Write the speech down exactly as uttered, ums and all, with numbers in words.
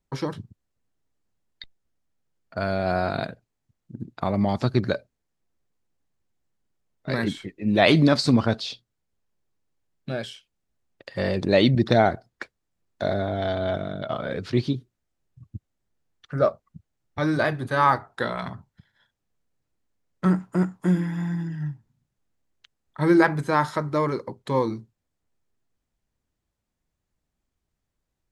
عشر. آه على ما اعتقد لا. ماشي. اللعيب نفسه ما خدش. ماشي. آه، اللعيب بتاعك آه افريقي. لا. هل اللعيب بتاعك آه، آه، آه، آه. هل اللعيب بتاعك خد دوري الأبطال